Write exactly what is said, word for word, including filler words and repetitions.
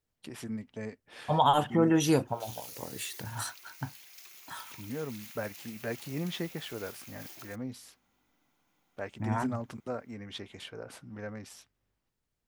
Kesinlikle. Ama Şimdi arkeoloji yapamam orada işte. bilmiyorum, belki belki yeni bir şey keşfedersin, yani bilemeyiz. Belki denizin Yani altında yeni bir şey keşfedersin, bilemeyiz.